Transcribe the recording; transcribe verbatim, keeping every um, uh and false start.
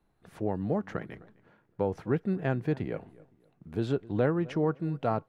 For more training, both written and video, visit larry jordan dot